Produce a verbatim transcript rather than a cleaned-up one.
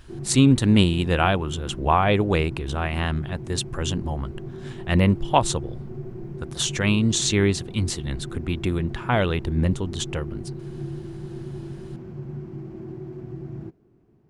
Seemed to me that I was as wide awake as I am at this present moment, and impossible that the strange series of incidents could be due entirely to mental disturbance.